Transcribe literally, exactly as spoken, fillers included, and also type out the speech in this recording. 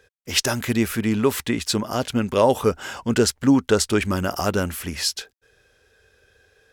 Ich danke dir für die Luft, die ich zum Atmen brauche, und das Blut, das durch meine Adern fließt.